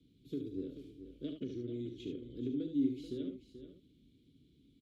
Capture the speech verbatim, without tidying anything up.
تبدا aqjun yečča lmal yeksa